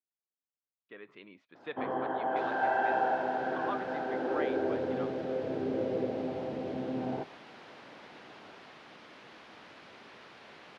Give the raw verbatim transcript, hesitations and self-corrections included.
get into any specifics, but you feel like it's been obviously it's been great, but you know.